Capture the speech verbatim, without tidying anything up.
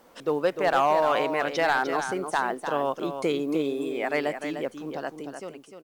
dove però emergeranno senz'altro i temi relativi appunto all'attenzione che